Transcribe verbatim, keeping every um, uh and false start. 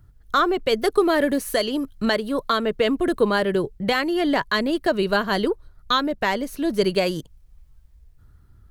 ఆమె పెద్ద కుమారుడు సలీం మరియు ఆమె పెంపుడు కుమారుడు డానియల్ల అనేక వివాహాలు ఆమె ప్యాలెస్లో జరిగాయి.